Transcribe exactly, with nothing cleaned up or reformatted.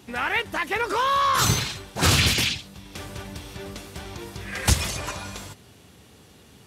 なれタケノコ。